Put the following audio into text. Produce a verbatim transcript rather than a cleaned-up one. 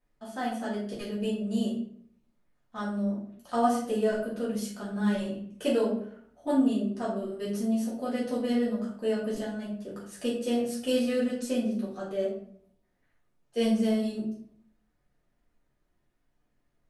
アサインされてる便に、あの、合わせて予約取るしかないけど、本人多分別にそこで飛べるの確約じゃないっていうか、スケチェン、スケジュールチェンジとかで全然